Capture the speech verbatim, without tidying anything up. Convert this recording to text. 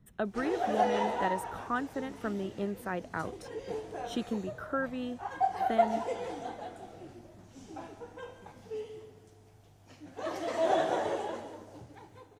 A breed of woman that is confident from the inside out. She can be curvy, thin,